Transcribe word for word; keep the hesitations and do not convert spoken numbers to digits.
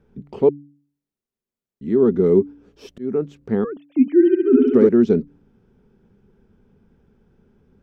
Close. A year ago, students, parents, teachers, administrators, and